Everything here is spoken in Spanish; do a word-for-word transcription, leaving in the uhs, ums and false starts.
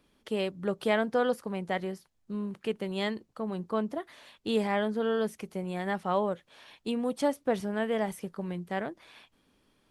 que bloquearon todos los comentarios mm, que tenían como en contra y dejaron solo los que tenían a favor. Y muchas personas de las que comentaron